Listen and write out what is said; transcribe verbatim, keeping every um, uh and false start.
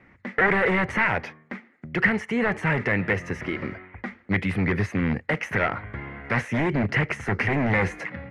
Oder eher zart? Du kannst jederzeit dein Bestes geben. Mit diesem gewissen Extra, das jeden Text so klingen lässt,